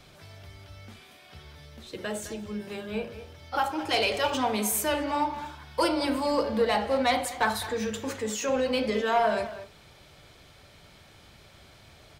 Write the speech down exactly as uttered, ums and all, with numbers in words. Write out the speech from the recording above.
Je sais pas si vous le verrez. Par contre, l'highlighter, j'en mets seulement au niveau de la pommette parce que je trouve que sur le nez déjà... Euh,